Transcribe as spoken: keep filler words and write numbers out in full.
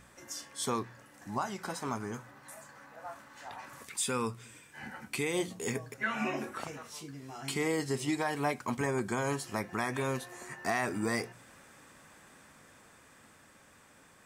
So why you cussing my video? So kids, if, kids, if you guys like I'm playing with guns, like black guns, add wait.